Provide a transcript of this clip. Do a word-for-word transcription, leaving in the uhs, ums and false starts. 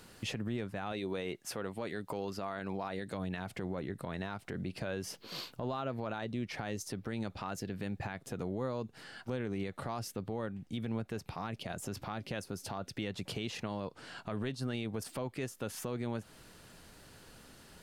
you should reevaluate sort of what your goals are and why you're going after what you're going after, because a lot of what I do tries to bring a positive impact to the world, literally across the board. Even with this podcast, this podcast was taught to be educational. Originally, it was focused. The slogan was